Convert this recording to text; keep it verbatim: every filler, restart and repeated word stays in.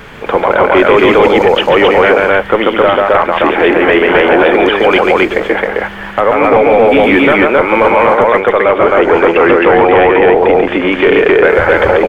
同埋有幾多呢個醫務採用咧？咁而家暫時係未未未清楚呢個呢件事嘅。啊咁我我醫院咧，咁啊可能急症室會係用到最多呢個電子嘅病歷系統。